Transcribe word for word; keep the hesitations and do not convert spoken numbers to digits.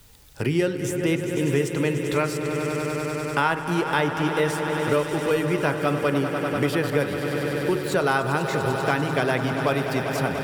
Real estate investment trust REITs र उपयोगिता company विशेष गरी उच्च लाभांश भुक्तानीका लागि परिचित छन्।